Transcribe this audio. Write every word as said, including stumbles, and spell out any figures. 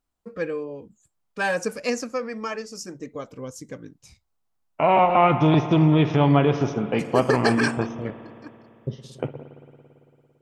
pero claro, ese fue, ese fue mi Mario sesenta y cuatro, básicamente. Ah, tuviste un muy feo Mario sesenta y cuatro, maldito sea.